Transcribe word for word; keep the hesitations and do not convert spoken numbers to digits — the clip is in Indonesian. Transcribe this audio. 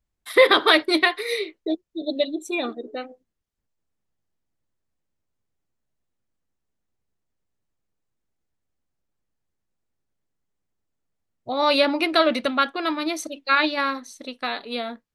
Namanya sebenarnya sih hampir sama. Oh ya mungkin kalau di tempatku namanya Srikaya, Srikaya.